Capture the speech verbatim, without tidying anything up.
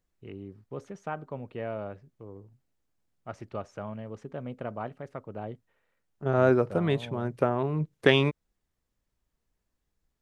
E você sabe como que é a, o- a situação, né? Você também trabalha e faz faculdade. Ah, exatamente, mano. Então, Então, tem